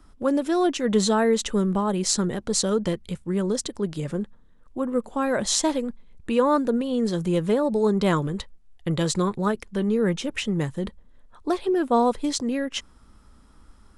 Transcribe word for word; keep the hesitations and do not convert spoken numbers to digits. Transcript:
When the villager desires to embody some episode that, if realistically given, would require a setting beyond the means of the available endowment, and does not like the near Egyptian method, let him evolve his near